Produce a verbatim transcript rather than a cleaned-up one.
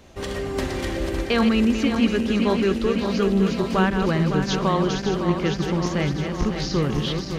É uma iniciativa que envolveu todos os alunos do quarto ano das escolas públicas do concelho, professores,